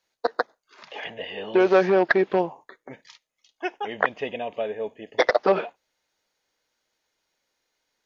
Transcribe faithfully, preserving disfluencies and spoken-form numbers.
They're in the hills. They're the hill people. We've been taken out by the hill people. The